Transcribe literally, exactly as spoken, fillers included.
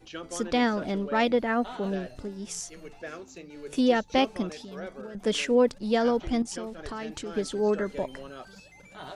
Sit down and write it out for me, please. Thea beckoned him with the short yellow pencil tied to his order book.